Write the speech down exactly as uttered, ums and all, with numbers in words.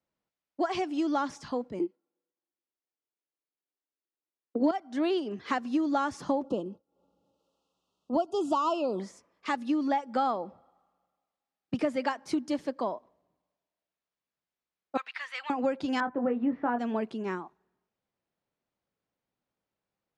What have you lost hope in? What dream have you lost hope in? What desires have you let go because they got too difficult? Or because they weren't working out the way you saw them working out?